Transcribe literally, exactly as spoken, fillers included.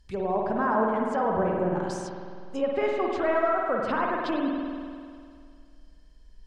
You'll all come out and celebrate with us. The official trailer for Tiger King...